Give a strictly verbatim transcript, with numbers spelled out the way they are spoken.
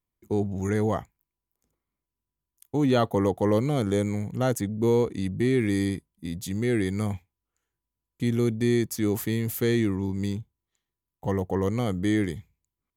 ó bùrẹ́wà. Ó ya kọ̀lọ̀kọ̀lọ̀ náà lẹ́nu láti gbọ́ ìbéèrè ìjímèrè náà. Kí ló dé tí o fi ń fẹ́ ìrù mi? Kọ̀lọ̀kọ̀lọ̀ náà béèrè.